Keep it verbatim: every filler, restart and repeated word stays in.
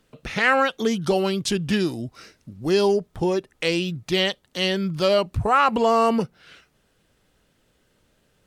apparently going to do will put a dent in the problem.